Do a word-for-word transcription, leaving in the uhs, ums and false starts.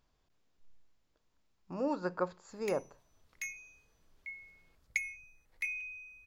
музыка в цвет